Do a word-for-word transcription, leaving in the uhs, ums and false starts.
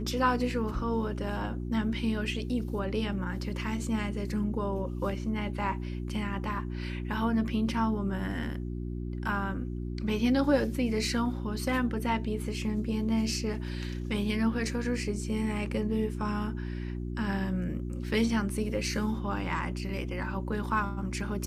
知道就是我和我的男朋友是异国恋嘛，就他现在在中国，我我现在在加拿大。然后呢，平常我们嗯、呃、每天都会有自己的生活，虽然不在彼此身边，但是每天都会抽出时间来跟对方嗯分享自己的生活呀之类的，然后规划我们之后